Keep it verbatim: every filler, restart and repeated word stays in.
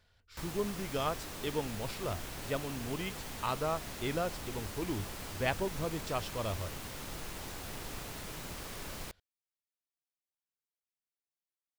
সুগন্ধি গাছ এবং মশলা যেমন মরিচ, আদা, এলাচ এবং হলুদ ব্যাপকভাবে চাষ করা হয়।